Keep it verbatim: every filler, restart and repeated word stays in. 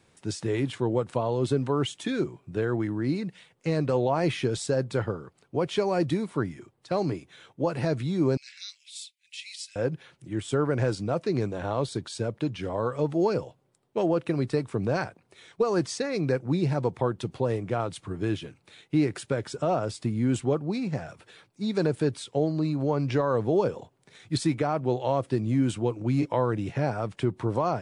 The stage for what follows in verse two. There we read, "And Elisha said to her, 'What shall I do for you? Tell me, what have you in the house?' And she said, 'Your servant has nothing in the house except a jar of oil.'" Well, what can we take from that? Well, it's saying that we have a part to play in God's provision. He expects us to use what we have, even if it's only one jar of oil. You see, God will often use what we already have to provide.